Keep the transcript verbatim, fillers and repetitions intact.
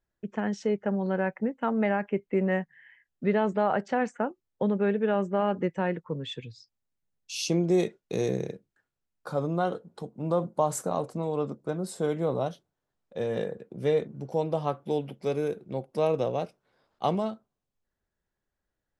biten şey tam olarak ne? Tam merak ettiğini biraz daha açarsan onu böyle biraz daha detaylı konuşuruz. Şimdi e, kadınlar toplumda baskı altına uğradıklarını söylüyorlar. E, ve bu konuda haklı oldukları noktalar da var. Ama